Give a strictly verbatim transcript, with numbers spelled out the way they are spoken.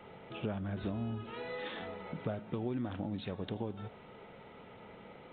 رمضان و به قول محمود جواد قادر